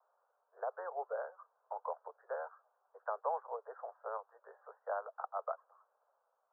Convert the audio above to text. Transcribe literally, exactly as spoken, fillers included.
L'abbé Robert, encore populaire, est un dangereux défenseur d'idées sociales à abattre.